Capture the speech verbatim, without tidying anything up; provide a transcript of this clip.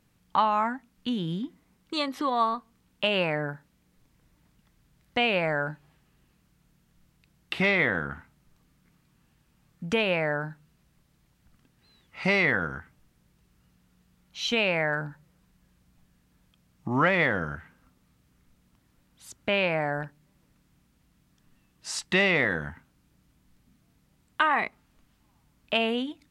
R E 念作 air bear care dare hair share rare spare stare 二 A